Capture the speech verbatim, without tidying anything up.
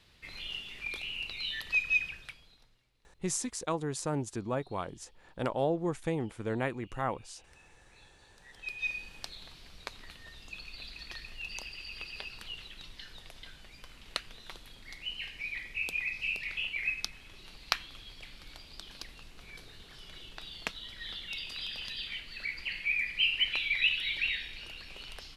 His six elder sons did likewise, and all were famed for their knightly prowess.